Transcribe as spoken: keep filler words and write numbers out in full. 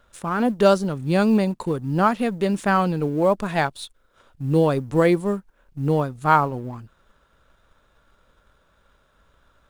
find a dozen of young men could not have been found in the world perhaps, nor a braver, nor a viler one.